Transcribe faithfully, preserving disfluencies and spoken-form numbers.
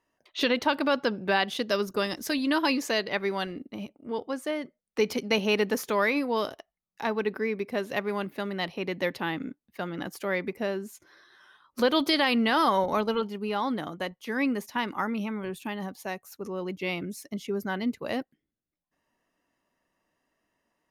Should I talk about the bad shit that was going on? So you know how you said everyone, what was it? They t- they hated the story. Well, I would agree because everyone filming that hated their time filming that story because little did I know, or little did we all know, that during this time, Armie Hammer was trying to have sex with Lily James, and she was not into it.